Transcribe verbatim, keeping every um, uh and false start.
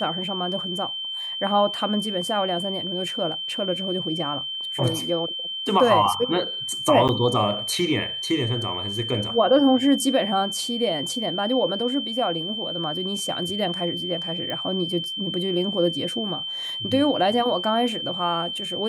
早上上班都很早，然后他们基本下午两三点钟就撤了，撤了之后就回家了，就哦，是有对，这么好啊？所以那早对。有多早？七点，七点算早吗？还是更早？我的同事基本上七点七点半，就我们都是比较灵活的嘛，就你想几点开始几点开始，然后你就你不就灵活的结束嘛。你对于嗯我来讲，我刚开始的话，就是我